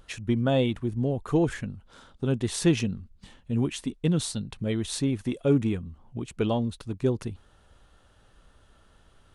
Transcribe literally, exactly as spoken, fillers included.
should be made with more caution than a decision in which the innocent may receive the odium which belongs to the guilty.